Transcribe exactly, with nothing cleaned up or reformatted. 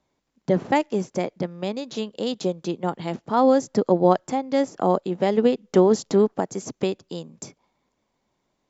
the fact is that the managing agent did not have powers to award tenders or evaluate those to participate in